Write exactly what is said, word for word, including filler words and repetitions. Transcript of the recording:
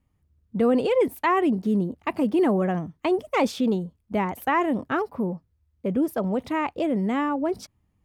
Da wani irin tsarin gini aka gina wurin? An gina shi ne da tsarin Angkor da dutsen wuta irin na wancan